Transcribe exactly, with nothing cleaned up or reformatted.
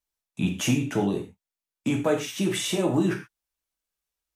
и титулы, и почти все высшие.